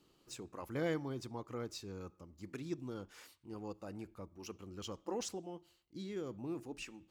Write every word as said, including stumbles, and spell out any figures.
управляемая демократия, там, гибридная, вот, они как бы уже принадлежат прошлому, и мы, в общем,